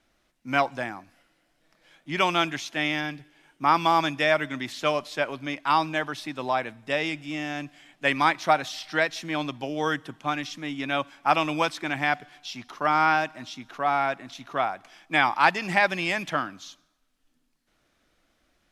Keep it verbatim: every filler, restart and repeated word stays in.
meltdown. You don't understand. My mom and dad are going to be so upset with me. I'll never see the light of day again. They might try to stretch me on the board to punish me. You know, I don't know what's going to happen. She cried and she cried and she cried. Now, I didn't have any interns.